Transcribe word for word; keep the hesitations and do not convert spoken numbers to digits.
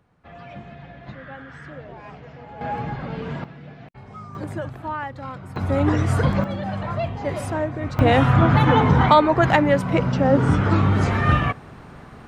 This little fire dance things. It's so good here. Oh my god, and there's pictures.